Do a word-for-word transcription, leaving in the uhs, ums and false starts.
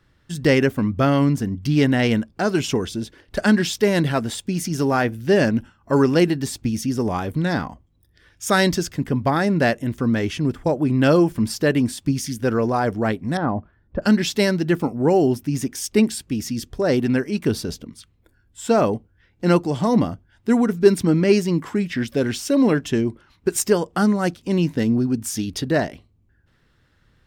use data from bones and D N A and other sources to understand how the species alive then are related to species alive now. Scientists can combine that information with what we know from studying species that are alive right now to understand the different roles these extinct species played in their ecosystems. So, in Oklahoma, there would have been some amazing creatures that are similar to, but still unlike anything we would see today.